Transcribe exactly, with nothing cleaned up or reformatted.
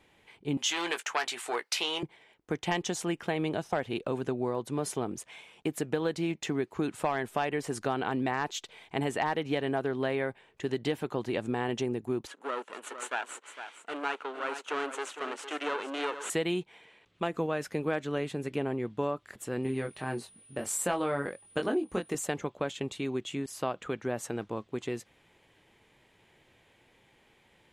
In June of twenty fourteen, pretentiously claiming authority over the world's Muslims. Its ability to recruit foreign fighters has gone unmatched and has added yet another layer to the difficulty of managing the group's growth and success. And Michael Weiss joins us from a studio in New York City. Michael Weiss, congratulations again on your book. It's a New York Times bestseller. But let me put this central question to you, which you sought to address in the book, which is,